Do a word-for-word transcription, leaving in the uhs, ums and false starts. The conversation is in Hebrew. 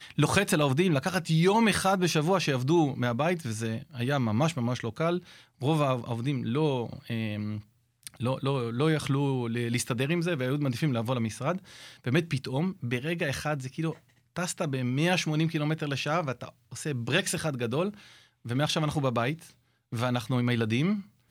לוחץ על העובדים, לקחת יום אחד בשבוע שיעבדו מהבית, וזה היה ממש ממש לא קל. רוב העובדים לא, לא, לא, לא יכלו להסתדר עם זה, והיו מעדיפים לעבור למשרד. באמת פתאום, ברגע אחד זה כאילו, טסת ב-מאה ושמונים קילומטר לשעה, ואתה עושה ברקס אחד גדול, ומעכשיו אנחנו בבית, ואנחנו עם הילדים,